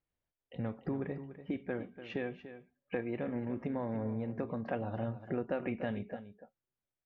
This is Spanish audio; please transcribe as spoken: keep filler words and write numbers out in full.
En octubre, Hipper y Scheer previeron un último movimiento contra la gran flota británica.